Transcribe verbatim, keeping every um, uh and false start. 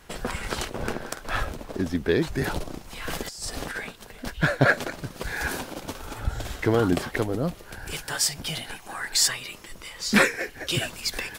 Is he big? Yeah. Yeah, this is a great fish. Come on, is he coming up? It doesn't get any more exciting than this. Getting these big